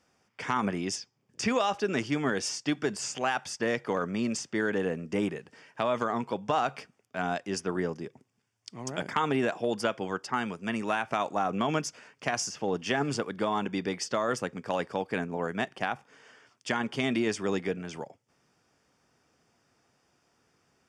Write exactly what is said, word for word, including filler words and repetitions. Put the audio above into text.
comedies. Too often the humor is stupid slapstick or mean-spirited and dated. However, Uncle Buck uh, is the real deal. All right. A comedy that holds up over time with many laugh-out-loud moments. Cast is full of gems that would go on to be big stars like Macaulay Culkin and Laurie Metcalf. John Candy is really good in his role.